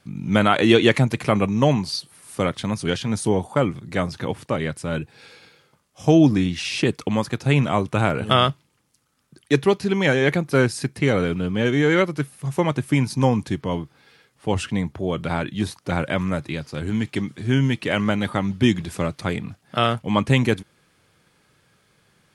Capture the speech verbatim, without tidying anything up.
Men jag, jag kan inte klandra någon för att känna så. Jag känner så själv ganska ofta i att så här, holy shit, om man ska ta in allt det här. Mm. Jag tror att till och med, jag kan inte citera det nu, men jag, jag vet att det, för mig att det finns någon typ av forskning på det här, just det här ämnet är att så här, hur mycket, hur mycket är människan byggd för att ta in? Uh. Om man tänker att